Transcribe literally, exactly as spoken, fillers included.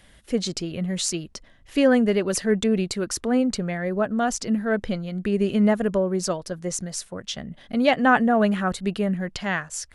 fidgety in her seat, feeling that it was her duty to explain to Mary what must, in her opinion, be the inevitable result of this misfortune, and yet not knowing how to begin her task.